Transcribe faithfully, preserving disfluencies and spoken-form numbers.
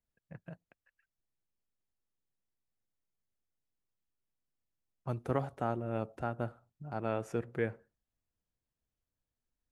ما انت رحت على بتاع ده، على صربيا.